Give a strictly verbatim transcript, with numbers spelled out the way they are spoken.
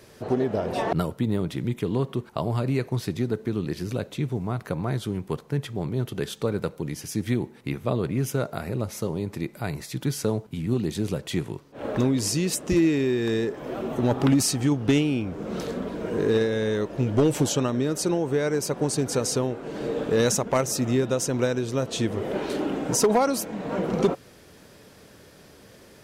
Na opinião de Michelotto, a honraria concedida pelo Legislativo marca mais um importante momento da história da Polícia Civil e valoriza a relação entre a instituição e o Legislativo. Não existe uma Polícia Civil bem, é, com bom funcionamento se não houver essa conscientização, essa parceria da Assembleia Legislativa. São vários